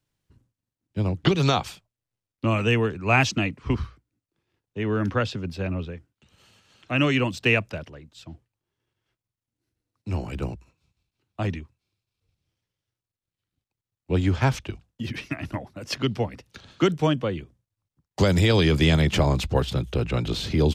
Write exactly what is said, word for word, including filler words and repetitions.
you know, good enough. No, they were last night. Whew, they were impressive in San Jose. I know you don't stay up that late, so. No, I don't. I do. Well, you have to. You, I know. That's a good point. Good point by you. Glenn Healy of the N H L and Sportsnet uh, joins us. Heels